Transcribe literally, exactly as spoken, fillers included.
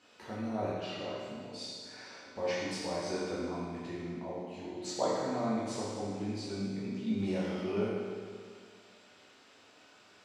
Kanal schleifen muss. Beispielsweise, wenn man mit dem Audio zwei Kanal Mixer vom Blinzeln irgendwie mehrere